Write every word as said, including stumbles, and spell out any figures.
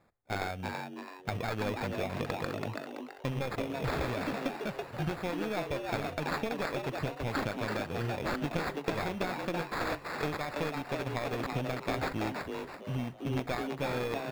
Um, I, I will continue to do and my goodness, yeah. Before we wrap up, I, I just want to get like a quick pulse check on mental health, because it came back from, it was after we put in holidays, came back last week, you, you got the